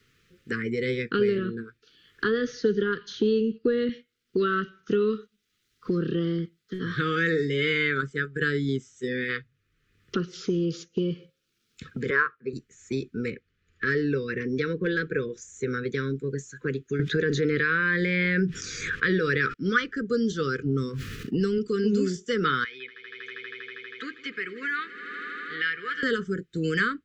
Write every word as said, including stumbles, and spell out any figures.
Dai, direi che è Allora, quella. adesso tra cinque, quattro, corretta, Olè, ma siamo bravissime. pazzesche. Bravissime. Allora, andiamo con la prossima. Vediamo un po' questa qua di cultura generale. Allora, Mike Buongiorno, non Mm. condusse mai. Tutti per uno, La ruota della fortuna